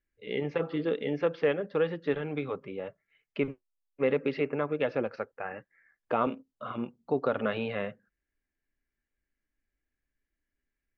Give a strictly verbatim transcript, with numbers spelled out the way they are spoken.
इन सब चीजों इन सब से ना थोड़ी सी चिढ़न भी होती है कि मेरे पीछे इतना कोई कैसे लग सकता है, काम हमको करना ही है।